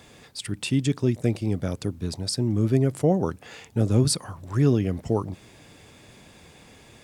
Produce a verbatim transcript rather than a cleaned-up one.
strategically thinking about their business and moving it forward. You know, those are really important.